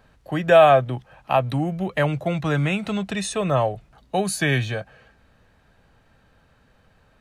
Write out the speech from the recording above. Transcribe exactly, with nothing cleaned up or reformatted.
Cuidado, adubo é um complemento nutricional, ou seja,